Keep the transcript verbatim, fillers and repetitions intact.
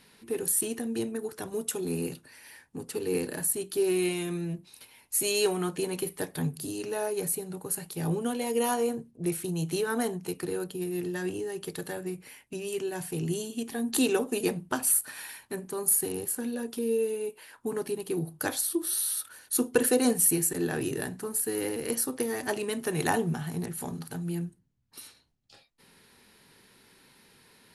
pero sí también me gusta mucho leer, mucho leer. Así que mm, sí, uno tiene que estar tranquila y haciendo cosas que a uno le agraden. Definitivamente creo que en la vida hay que tratar de vivirla feliz y tranquilo y en paz. Entonces, eso es la que uno tiene que buscar sus, sus preferencias en la vida. Entonces, eso te alimenta en el alma, en el fondo también.